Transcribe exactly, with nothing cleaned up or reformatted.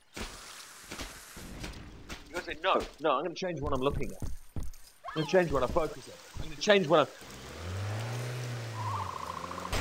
You gotta say, no, no, I'm gonna change what I'm looking at. I'm gonna change what I focus on. I'm gonna change what I'm...